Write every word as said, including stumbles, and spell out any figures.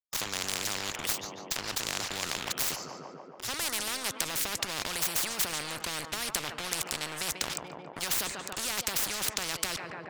Khomeinin langettava fatwa oli siis Juusolan mukaan taitava poliittinen veto, jossa iäkäs johtaja käytti